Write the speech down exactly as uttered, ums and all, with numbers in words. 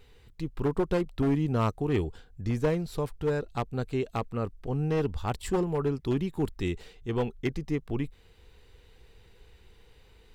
একটি প্রোটোটাইপ তৈরি না করেও, ডিজাইন সফটওয়্যার আপনাকে আপনার পণ্যের ভার্চুয়াল মডেল তৈরি করতে এবং এটিতে পরীক্ষা